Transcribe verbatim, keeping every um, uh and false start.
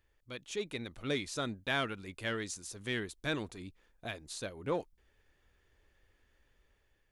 but cheeking the police undoubtedly carries the severest penalty, and so it ought.